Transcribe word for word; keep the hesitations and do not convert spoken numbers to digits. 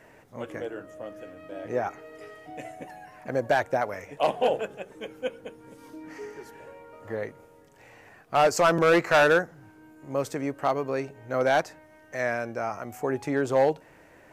It's much okay. better in front than in back. Yeah. I meant back that way. Oh. Great. Uh, so I'm Murray Carter. Most of you probably know that. And uh, I'm forty-two years old.